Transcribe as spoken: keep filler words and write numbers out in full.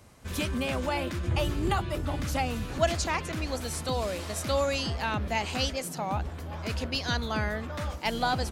Getting their way, ain't nothing gonna change. What attracted me was the story. The story um, that hate is taught, it can be unlearned, and love is